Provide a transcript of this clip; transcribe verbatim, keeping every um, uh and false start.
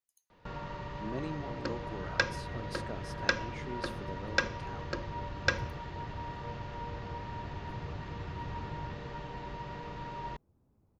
Many more local routes are discussed at entries for the relevant town.